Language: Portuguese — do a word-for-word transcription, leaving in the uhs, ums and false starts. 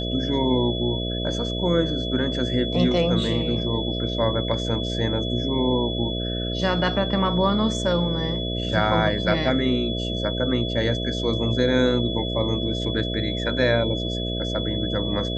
do jogo, essas coisas. Durante as reviews também do Entendi. jogo, o pessoal vai passando cenas do jogo. Já dá pra ter uma boa noção, né? De Já, como que é. exatamente, exatamente. Aí as pessoas vão zerando, vão falando sobre a experiência delas, você fica sabendo de algumas